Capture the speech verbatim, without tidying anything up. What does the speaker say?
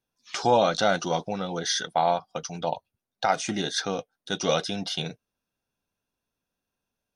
托尔站主要功能为始发和终到，大区列车则主要经停。